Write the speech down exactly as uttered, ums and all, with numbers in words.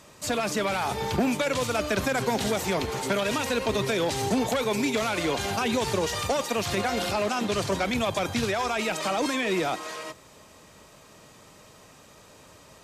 Se las llevará, un verbo de la tercera conjugación, pero además del pototeo, un juego millonario. Hay otros, otros que irán jalonando nuestro camino a partir de ahora y hasta la una y media.